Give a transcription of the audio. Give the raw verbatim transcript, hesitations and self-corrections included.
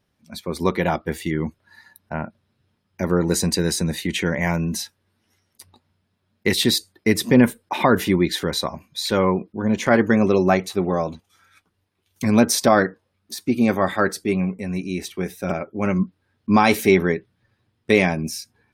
I suppose, look it up if you uh, ever listen to this in the future. And it's just, it's been a hard few weeks for us all. So we're going to try to bring a little light to the world. And let's start, speaking of our hearts being in the East, with uh, one of my favorite bands